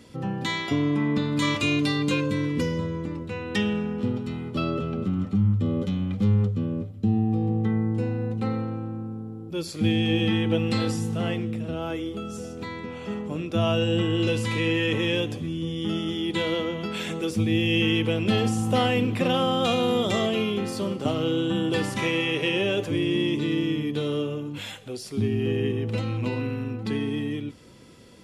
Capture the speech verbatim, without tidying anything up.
Das Leben ist ein Kreis und alles kehrt wieder. Das Leben ist ein Kreis und alles kehrt wieder. Das Leben und die